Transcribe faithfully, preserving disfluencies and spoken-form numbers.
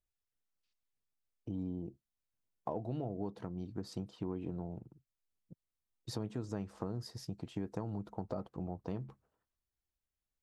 E algum ou outro amigo, assim, que hoje não. Principalmente os da infância, assim, que eu tive até um muito contato por um bom tempo.